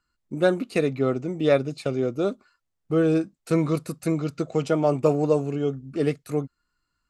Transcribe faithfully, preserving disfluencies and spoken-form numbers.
Ben bir kere gördüm, bir yerde çalıyordu. Böyle tıngırtı tıngırtı kocaman davula vuruyor elektro.